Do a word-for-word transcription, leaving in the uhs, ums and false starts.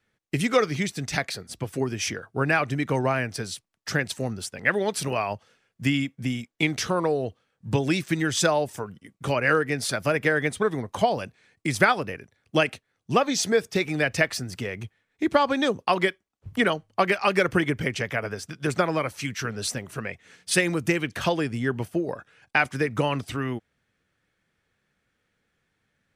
If you go to the Houston Texans before this year, where now DeMeco Ryans has transformed this thing, every once in a while, the the internal belief in yourself, or you call it arrogance, athletic arrogance, whatever you want to call it, is validated. Like Lovie Smith taking that Texans gig, he probably knew, I'll get, you know, I'll get I'll get a pretty good paycheck out of this. There's not a lot of future in this thing for me. Same with David Culley the year before, after they'd gone through